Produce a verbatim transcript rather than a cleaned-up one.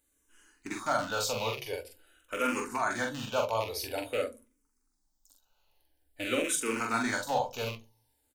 I det stjärnlösa mörkret hade han hört vargar yla på andra sidan sjön. En lång stund hade han legat vaken